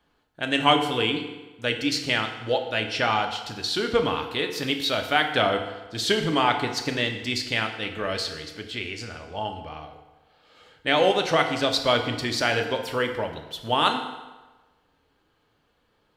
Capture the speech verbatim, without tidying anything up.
And then hopefully they discount what they charge to the supermarkets, and ipso facto, the supermarkets can then discount their groceries. But gee, isn't that a long bow? Now, all the truckies I've spoken to say they've got three problems. One,